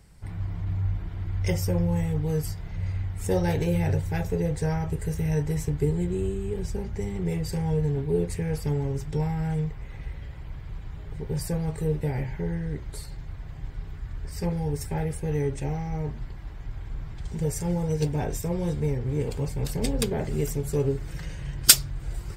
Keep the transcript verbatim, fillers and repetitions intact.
if someone was felt like they had to fight for their job because they had a disability or something. Maybe someone was in a wheelchair, someone was blind, or someone could have got hurt. Someone was fighting for their job, but someone is about someone's being real, but someone's about to get some sort of